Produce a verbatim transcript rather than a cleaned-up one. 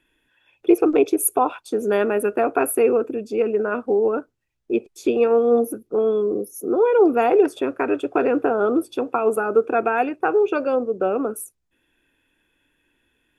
principalmente esportes, né? Mas até eu passei outro dia ali na rua e tinha uns, uns, não eram velhos, tinham cara de quarenta anos, tinham pausado o trabalho e estavam jogando damas.